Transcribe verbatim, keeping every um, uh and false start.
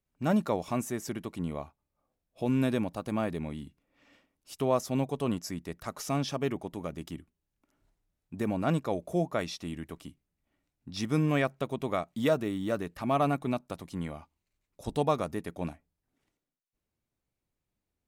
何かを反省するときには、本音でも建前でもいい。人はそのことについてたくさん喋ることができる。でも何かを後悔しているとき、自分のやったことが嫌で嫌でたまらなくなったときには、言葉が出てこない。